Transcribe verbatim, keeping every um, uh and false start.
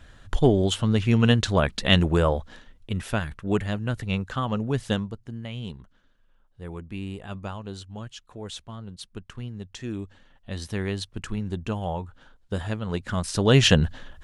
pulls from the human intellect and will, in fact, would have nothing in common with them but the name. There would be about as much correspondence between the two as there is between the dog, the heavenly constellation,